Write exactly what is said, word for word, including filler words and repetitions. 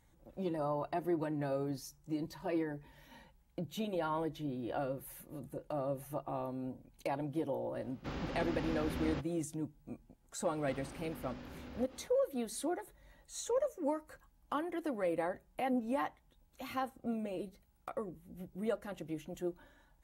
you know, everyone knows the entire genealogy of of um, Adam Guettel, and everybody knows where these new songwriters came from. And the two of you sort of, sort of work under the radar, and yet have made a real contribution to